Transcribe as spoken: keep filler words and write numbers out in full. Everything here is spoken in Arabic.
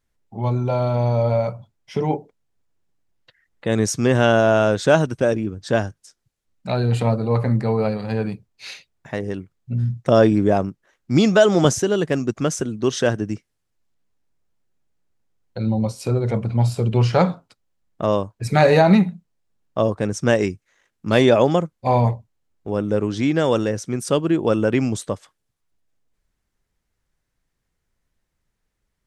ولا شروق؟ كان اسمها شهد تقريبا، شهد. ايوه شهد، اللي هو كان الجوي، ايوه هي دي. حلو. مم. طيب يا عم، مين بقى الممثلة اللي كانت بتمثل دور شهد دي؟ الممثله اللي كانت بتمثل دور شهد اه. اسمها ايه يعني؟ اه كان اسمها ايه؟ مي عمر، اه. ولا روجينا، ولا ياسمين صبري، ولا ريم مصطفى؟